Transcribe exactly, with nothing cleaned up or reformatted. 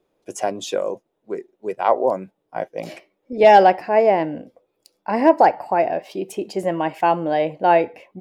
potential with, without one, I think. Yeah, like I um I have like quite a few teachers in my family. Like